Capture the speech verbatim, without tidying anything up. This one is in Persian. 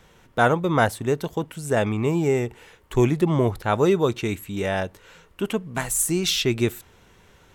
برام به مسئولیت خود تو زمینه تولید محتوای با کیفیت دو تا بسته شگفت